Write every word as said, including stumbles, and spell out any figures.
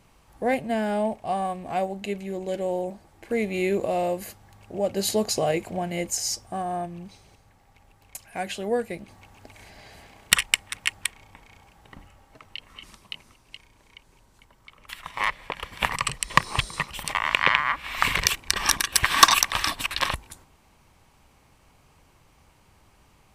Right now, um, I will give you a little preview of what this looks like when it's um, actually working.